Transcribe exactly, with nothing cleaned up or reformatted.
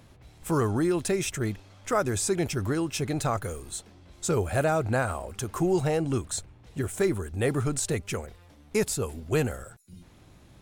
For a real taste treat, try their signature grilled chicken tacos. So head out now to Cool Hand Luke's, your favorite neighborhood steak joint. It's a winner.